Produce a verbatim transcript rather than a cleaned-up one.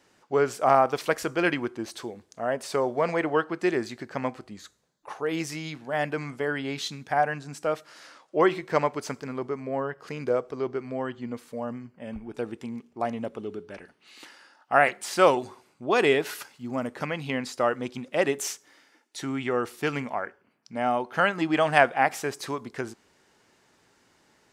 was uh, the flexibility with this tool. All right, so one way to work with it is you could come up with these crazy random variation patterns and stuff, or you could come up with something a little bit more cleaned up, a little bit more uniform, and with everything lining up a little bit better. All right, so what if you want to come in here and start making edits to your filling art? Now, currently we don't have access to it because